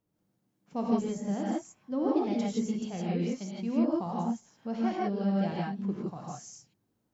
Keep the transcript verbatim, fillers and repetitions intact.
For businesses, lower electricity tariffs and fuel costs will help lower their input costs.